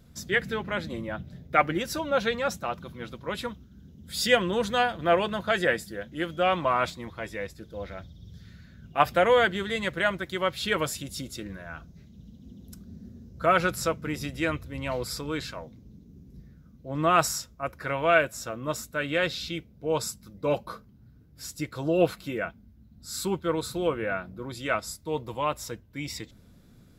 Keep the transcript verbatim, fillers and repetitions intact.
Аспекты упражнения. Таблица умножения остатков, между прочим, всем нужно в народном хозяйстве и в домашнем хозяйстве тоже. А второе объявление прям-таки вообще восхитительное. Кажется, президент меня услышал. У нас открывается настоящий постдок в Стекловке. Супер условия, друзья, сто двадцать тысяч.